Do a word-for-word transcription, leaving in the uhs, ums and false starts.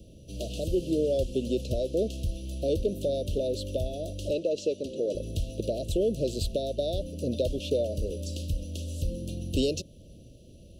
A hundred-year-old billiard table, open fireplace, bar and a second toilet. The bathroom has a spa bath and double shower heads. The